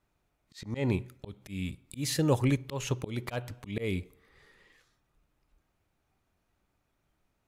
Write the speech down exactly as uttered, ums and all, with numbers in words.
σημαίνει ότι ή σε ενοχλεί τόσο πολύ κάτι που λέει